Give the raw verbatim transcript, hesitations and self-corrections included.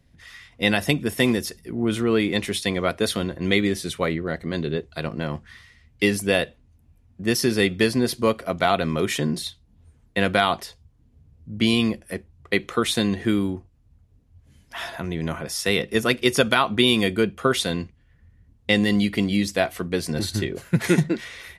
And I think the thing that was really interesting about this one, and maybe this is why you recommended it, I don't know, is that this is a business book about emotions and about being a, a person who, I don't even know how to say it. It's like, it's about being a good person, and then you can use that for business too.